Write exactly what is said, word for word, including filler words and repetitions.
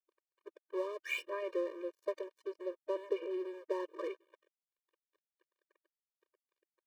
Rob Schneider in the second season of Them Behaving Badly.